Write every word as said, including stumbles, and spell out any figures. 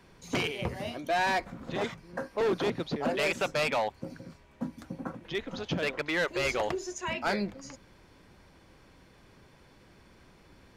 Right? I'm back. Jake? Oh, Jacob's here. Jake's a bagel. Jacob's a child. Jacob, you're a bagel. Who's, who's the tiger? I'm. Who's